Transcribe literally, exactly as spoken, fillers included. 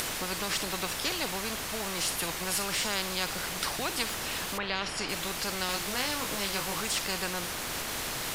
по відношенню до довкілля, бо він повністю не залишає ніяких відходів. Меляси йдуть не одне, ягогичка йде на